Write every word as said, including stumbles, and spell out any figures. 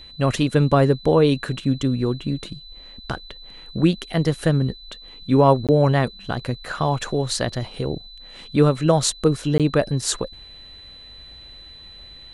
Not even by the boy could you do your duty, but, weak and effeminate, you are worn out like a cart-horse at a hill. You have lost both labour and sweat.